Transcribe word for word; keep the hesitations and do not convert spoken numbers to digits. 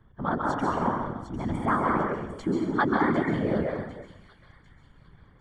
amongst dreams and a salary of two hundred a year.